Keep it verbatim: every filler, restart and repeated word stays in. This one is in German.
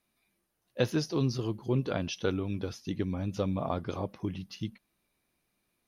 Es ist unsere Grundeinstellung, dass die Gemeinsame Agrarpolitik